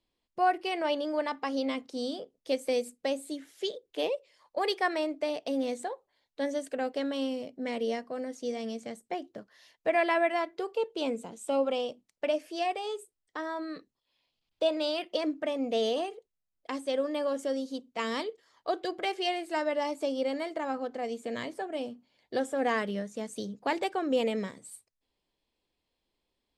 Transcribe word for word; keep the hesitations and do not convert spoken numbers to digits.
Porque no hay ninguna página aquí que se especifique únicamente en eso. Entonces creo que me, me haría conocida en ese aspecto. Pero la verdad, ¿tú qué piensas sobre, prefieres am, tener, emprender, hacer un negocio digital o tú prefieres, la verdad, seguir en el trabajo tradicional sobre los horarios y así? ¿Cuál te conviene más?